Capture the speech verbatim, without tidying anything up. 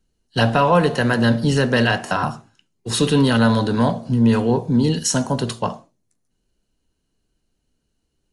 La parole est à Madame Isabelle Attard, pour soutenir l'amendement numéro mille cinquante-trois.